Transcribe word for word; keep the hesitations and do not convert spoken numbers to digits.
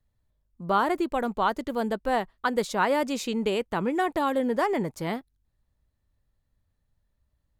பாரதி படம் பாத்துட்டு வந்தப்ப, அந்த ஷாயாஜி ஷிண்டே தமிழ்நாட்டு ஆளுன்னு தான் நெனச்சேன்.